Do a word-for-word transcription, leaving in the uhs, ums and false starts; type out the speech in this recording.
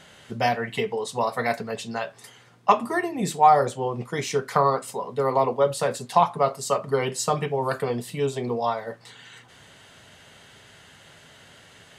the battery cable as well. I forgot to mention that. Upgrading these wires will increase your current flow. There are a lot of websites that talk about this upgrade. Some people recommend fusing the wire.